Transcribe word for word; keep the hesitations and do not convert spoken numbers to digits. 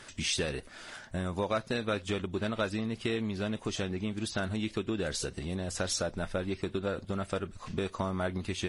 بیشتره. واقعا و جالب بودن قضیه اینه که میزان کشندگی این ویروس تنها یک تا دو درصده، یعنی از هر صد نفر یک تا دو, دو نفر به کام مرگ میکشه